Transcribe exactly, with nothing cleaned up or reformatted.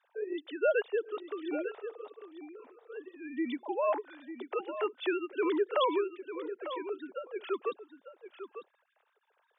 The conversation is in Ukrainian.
які зараз я просто він, лікував, просто через отримані травми, отримані такі результати, якщо просто, якщо просто.